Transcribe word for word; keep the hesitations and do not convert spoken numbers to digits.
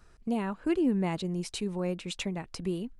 Now, who do you imagine these two Voyagers turned out to be?